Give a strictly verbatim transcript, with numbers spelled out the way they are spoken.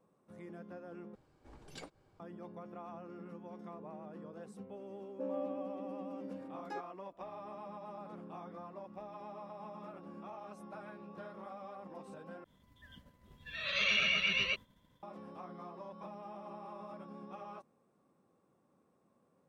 Jinete del caballo cuatralbo, caballo de espuma, a galopar, a galopar, hasta enterrarlos en el... A galopar,